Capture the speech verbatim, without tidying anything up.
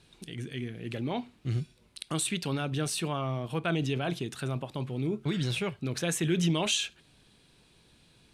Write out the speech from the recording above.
également. Mmh. Ensuite, on a bien sûr un repas médiéval qui est très important pour nous. Oui, bien sûr. Donc ça, c'est le dimanche.